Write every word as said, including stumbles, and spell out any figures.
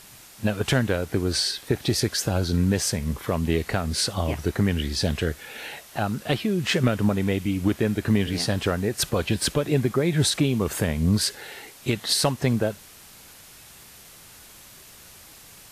Now, it turned out there was fifty-six thousand missing from the accounts of yeah. the community centre. Um, a huge amount of money maybe within the community yeah. centre and its budgets, but in the greater scheme of things, it's something that